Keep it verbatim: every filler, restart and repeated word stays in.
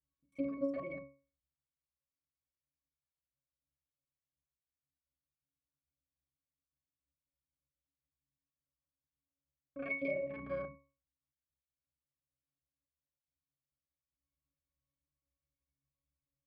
Sí, me gustaría. Requiere, ajá.